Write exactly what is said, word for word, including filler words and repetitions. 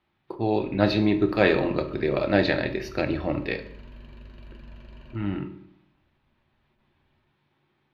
こう、馴染み深い音楽ではないじゃないですか、日本で。うん。